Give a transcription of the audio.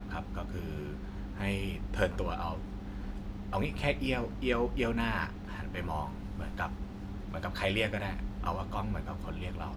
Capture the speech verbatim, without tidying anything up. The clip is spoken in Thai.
ครับก็คือให้เทิร์นตัวเอาเอางี้แค่เอี้ยวเอี้ยวเอี้ยวหน้าหันไปมองเหมือนกับเหมือนกับใครเรียกก็ได้เอาว่ากล้องเหมือนกับคนเรียกเรา